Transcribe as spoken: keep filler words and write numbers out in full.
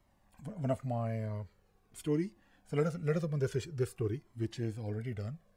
one of my uh, story. So let us let us open this this story, which is already done.